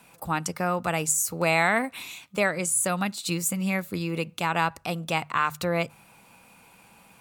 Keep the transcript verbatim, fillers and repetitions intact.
Quantico, but I swear there is so much juice in here for you to get up and get after it.